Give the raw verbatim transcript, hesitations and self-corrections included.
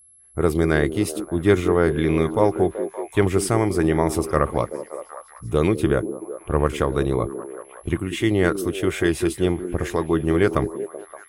Разминая кисть, удерживая длинную палку, тем же самым занимался Скорохват. «Да ну тебя!» — проворчал Данила. Приключение, случившееся с ним прошлогодним летом,